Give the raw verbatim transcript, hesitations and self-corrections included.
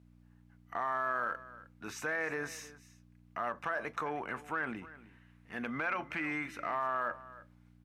are the saddest, are practical and friendly, and the metal pigs are